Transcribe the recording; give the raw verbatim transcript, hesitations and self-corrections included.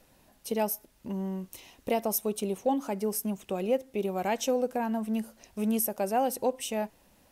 терял, прятал свой телефон, ходил с ним в туалет, переворачивал экраны в них вниз. Оказалось, общая